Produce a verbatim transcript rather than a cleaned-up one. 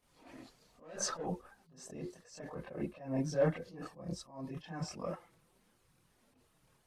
Let's hope the State Secretary can exert influence on the Chancellor.